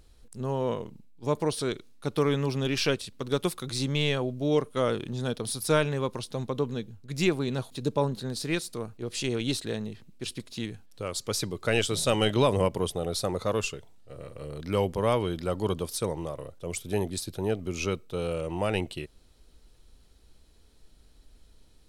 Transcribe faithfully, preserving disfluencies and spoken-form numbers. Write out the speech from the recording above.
но вопросы, которые нужно решать, подготовка к зиме, уборка, не знаю, там социальные вопросы и тому подобное, где вы находите дополнительные средства и вообще есть ли они в перспективе? Да, спасибо. Конечно, самый главный вопрос, наверное, самый хороший для управы и для города в целом Нарвы, потому что денег действительно нет, бюджет маленький.